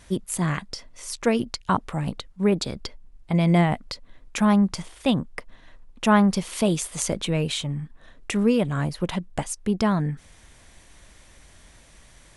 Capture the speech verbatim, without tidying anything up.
It sat, straight, upright, rigid, and inert, trying to think, trying to face the situation, to realize what had best be done.